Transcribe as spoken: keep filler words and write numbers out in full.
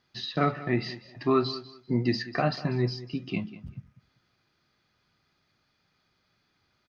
Surface, it was disgustingly sticky.